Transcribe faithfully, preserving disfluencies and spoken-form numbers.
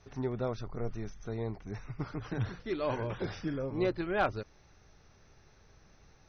Nie udało się, akurat jest zajęty. Chwilowo. Chwilowo. Nie tym razem.